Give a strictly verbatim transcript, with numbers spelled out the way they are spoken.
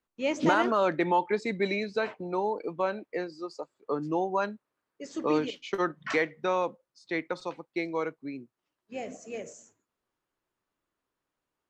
Yes, ma'am. Uh, democracy believes that no one is uh, no one is uh, should get the status of a king or a queen. Yes, yes.